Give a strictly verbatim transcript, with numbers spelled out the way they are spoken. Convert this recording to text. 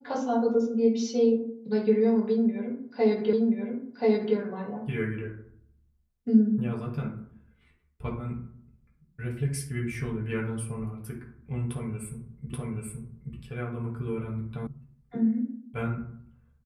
Kafatası diye bir şey buna giriyor mu bilmiyorum. Kayabiliyor bilmiyorum. Kayabiliyorum hala. Giriyor giriyor. Ya Hmm. zaten paten refleks gibi bir şey oluyor bir yerden sonra artık unutamıyorsun, unutamıyorsun. Bir kere adam akıllı öğrendikten Hı hı. ben